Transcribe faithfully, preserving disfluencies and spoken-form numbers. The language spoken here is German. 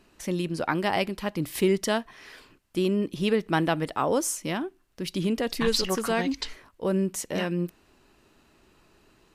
sein Leben so angeeignet hat, den Filter, den hebelt man damit aus, ja, durch die Hintertür Absolut sozusagen. Korrekt. Und ähm, ja.